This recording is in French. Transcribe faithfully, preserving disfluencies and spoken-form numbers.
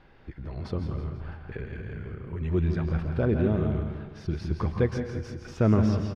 En somme, euh, euh, au niveau des aires préfrontales, eh bien, euh, ce, ce cortex s'amincit.